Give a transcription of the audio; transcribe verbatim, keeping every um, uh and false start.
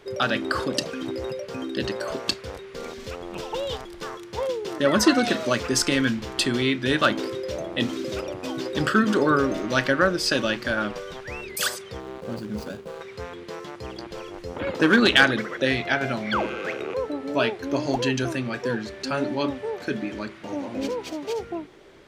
Ah, der Kut. Der Kut. Yeah, once you look at like this game and two E, they like in improved, or like I'd rather say like uh, what was I gonna say? They really added. They added on like the whole Jinjo thing. Like there's tons. Well, could be like.